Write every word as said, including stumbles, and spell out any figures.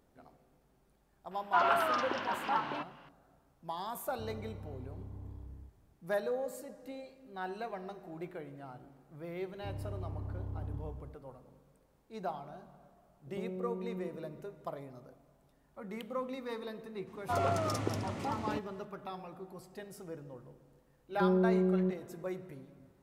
ഗണം. അപ്പം മാസിൻ്റെ ഒരു പ്രശ്നമാണ്, മാസ് അല്ലെങ്കിൽ പോലും വെലോസിറ്റി നല്ലവണ്ണം കൂടിക്കഴിഞ്ഞാൽ വേവ് നേച്ചർ നമുക്ക് അനുഭവപ്പെട്ട് തുടങ്ങും. ഇതാണ് ഡി ബ്രോഗ്ലി വേവ് ലെങ്ത് പറയുന്നത്. അപ്പോൾ ഡി ബ്രോഗ്ലി വേവ് ലെങ്ത്തിൻ്റെ ഇക്വേഷൻ അതുമായി ബന്ധപ്പെട്ട നമ്മൾക്ക് ക്വസ്റ്റ്യൻസ് വരുന്നുള്ളൂ. Lambda equal to H by P